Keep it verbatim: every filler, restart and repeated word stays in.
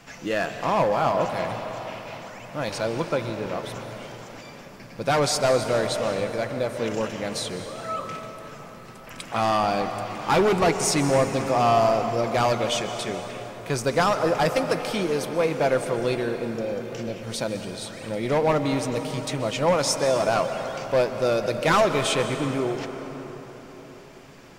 Yeah. Oh, wow, okay. Nice. I looked like he did up smash. But that was that was very smart, yeah, because that can definitely work against you. Uh, I would like to see more of the, uh, the Galaga ship, too. Because the Gal I think the key is way better for later in the, in the percentages. You know, you don't want to be using the key too much. You don't want to stale it out. But the, the Galaga ship, you can do